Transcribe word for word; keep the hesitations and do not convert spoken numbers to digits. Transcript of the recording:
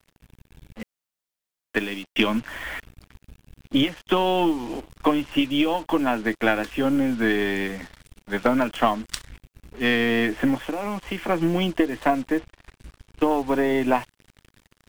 televisión. Y esto coincidió con las declaraciones de, de Donald Trump. Eh, se mostraron cifras muy interesantes sobre las